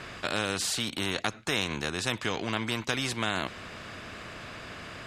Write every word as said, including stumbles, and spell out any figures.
eh, si eh, attende, ad esempio un ambientalismo